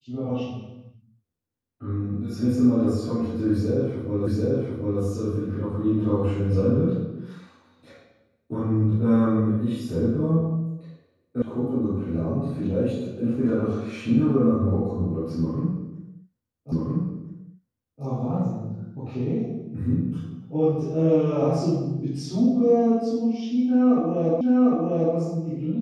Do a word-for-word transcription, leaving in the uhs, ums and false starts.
Überraschen. Ähm, zunächst einmal, das freut mich natürlich sehr. Ich hoffe mal, dass ich sehr. Ich hoffe mal, dass, äh, für dich auch jeden Tag auch schön sein wird. Und, ähm, ich selber geguckt und geplant, vielleicht entweder nach China oder nach Marokko in Urlaub zu machen machen. Oh, Wahnsinn. Okay. Mhm. Und, äh, hast du 'n Bezug, äh, zu China oder oder was sind die Gründe